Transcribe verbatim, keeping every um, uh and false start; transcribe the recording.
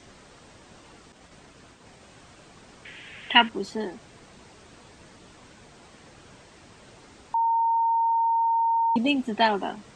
他不是。一定知道的。